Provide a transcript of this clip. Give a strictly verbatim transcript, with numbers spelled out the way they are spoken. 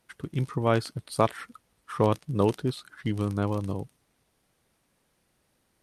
To improvise at such short notice she will never know.